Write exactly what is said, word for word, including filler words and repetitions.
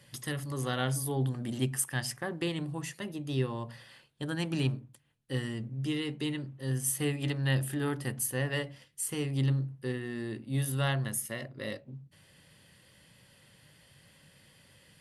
İki tarafında zararsız olduğunu bildiği kıskançlıklar benim hoşuma gidiyor. Ya da ne bileyim, e, biri benim e, sevgilimle flört etse ve sevgilim e, yüz vermese ve